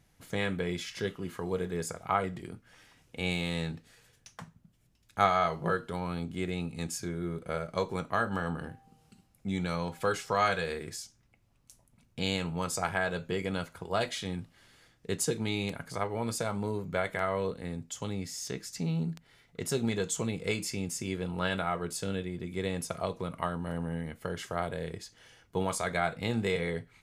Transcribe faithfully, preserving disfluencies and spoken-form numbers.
fan base strictly for what it is that I do. And I worked on getting into uh, Oakland Art Murmur, you know, First Fridays. And once I had a big enough collection, it took me, because I want to say I moved back out in twenty sixteen. It took me to twenty eighteen to even land the opportunity to get into Oakland Art Murmur and First Fridays. But once I got in there,